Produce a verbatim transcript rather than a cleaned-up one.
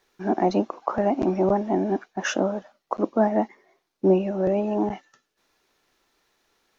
umuntu ari gukora imibonano ashobora kurwara imiyoboro y'inkari